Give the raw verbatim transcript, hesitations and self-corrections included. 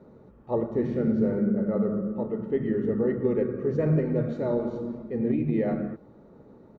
Politicians and, and other public figures are very good at presenting themselves in the media